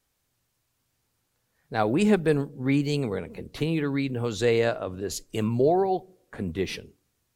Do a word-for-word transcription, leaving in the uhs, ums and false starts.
Now, we have been reading, we're going to continue to read in Hosea of this immoral condition